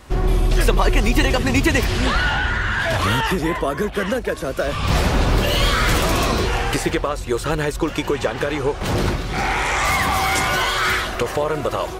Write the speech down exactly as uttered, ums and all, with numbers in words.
संभाल के, नीचे देख, अपने नीचे देख। ये पागल करना क्या चाहता है? किसी के पास योसान हाई स्कूल की कोई जानकारी हो तो फौरन बताओ।